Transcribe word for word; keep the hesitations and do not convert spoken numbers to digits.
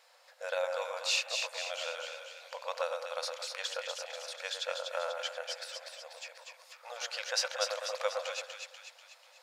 reagować. No powiemy, że pogoda raz rozpieszcza, raz nie rozpieszcza, a mieszkańcy chcą w domu ciepło. No już kilkaset metrów na pewno żeśmy